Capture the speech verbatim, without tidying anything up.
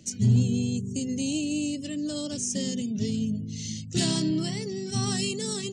Slik til livren låta ser din bring. Glanwen wein ein